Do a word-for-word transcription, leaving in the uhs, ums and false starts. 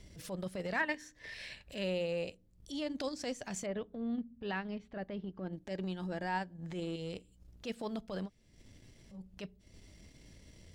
fondos federales, eh, y entonces hacer un plan estratégico en términos, ¿verdad?, de qué fondos podemos, qué